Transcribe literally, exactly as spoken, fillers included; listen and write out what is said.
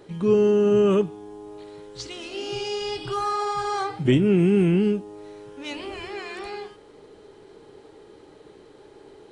Go Shri Go Bin